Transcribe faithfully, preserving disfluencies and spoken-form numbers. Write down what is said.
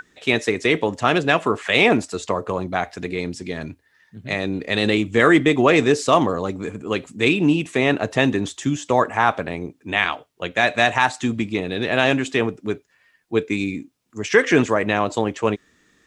can't say it's April. The time is now for fans to start going back to the games again. Mm-hmm. And and in a very big way this summer, like like they need fan attendance to start happening now. Like that that has to begin. And and I understand with with with the restrictions right now, it's only twenty